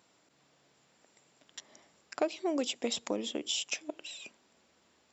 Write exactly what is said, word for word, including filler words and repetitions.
как я могу тебя использовать сейчас